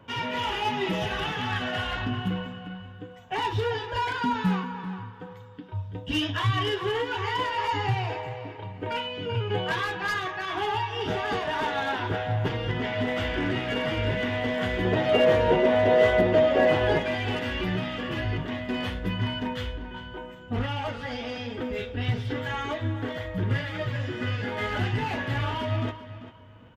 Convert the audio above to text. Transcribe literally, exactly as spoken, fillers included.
की आरज़ू है आका का हो इशारा रोज़े पे सुनाऊं